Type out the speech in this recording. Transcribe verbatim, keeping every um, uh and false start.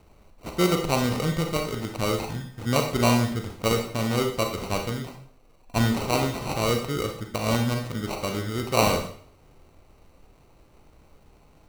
Still the panel's interface of the token is not belonging to the first panel but the patterns, and the study society as the diamonds in the study result.